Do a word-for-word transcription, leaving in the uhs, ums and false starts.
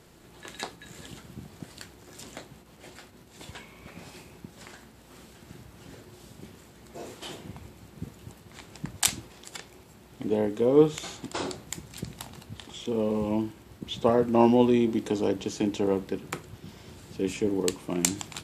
There it goes. So start normally because I just interrupted. So it should work fine.